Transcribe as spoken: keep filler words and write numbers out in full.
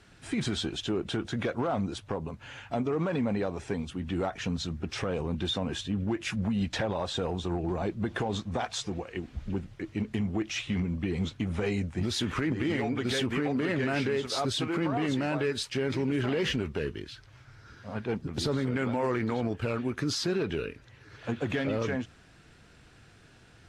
fetuses to, to, to get around this problem. And there are many, many other things we do, actions of betrayal and dishonesty, which we tell ourselves are all right, because that's the way with, in, in which human beings evade the... The Supreme the, Being, the, the Supreme the Being mandates, the Supreme Being mandates genital mutilation of babies. I don't believe something so. no morally normal parent would consider doing. Again, you um, changed...